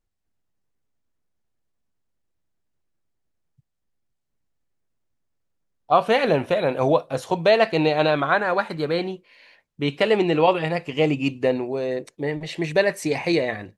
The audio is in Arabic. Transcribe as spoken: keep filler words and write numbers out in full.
اه فعلا فعلا. هو بس خد بالك ان انا معانا واحد ياباني بيتكلم ان الوضع هناك غالي جدا، ومش مش بلد سياحيه يعني.